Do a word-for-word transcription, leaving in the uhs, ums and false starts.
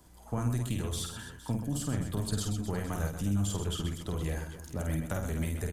Juan de Quirós compuso entonces un poema latino sobre su victoria, lamentablemente